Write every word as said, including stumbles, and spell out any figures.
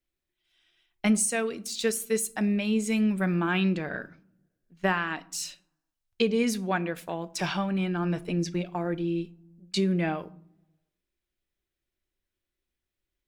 And so it's just this amazing reminder that it is wonderful to hone in on the things we already do know.